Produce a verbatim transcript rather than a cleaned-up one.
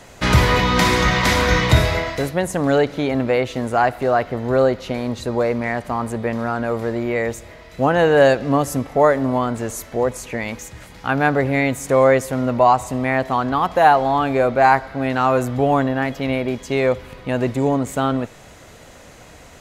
There's been some really key innovations that I feel like have really changed the way marathons have been run over the years. One of the most important ones is sports drinks. I remember hearing stories from the Boston Marathon not that long ago, back when I was born in nineteen eighty-two, you know, the Duel in the Sun with